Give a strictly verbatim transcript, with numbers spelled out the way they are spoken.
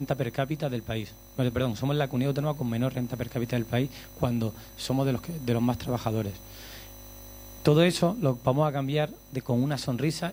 renta per cápita del país. Perdón, somos la comunidad autónoma con menor renta per cápita del país cuando somos de los, que, de los más trabajadores. Todo eso lo vamos a cambiar de, con una sonrisa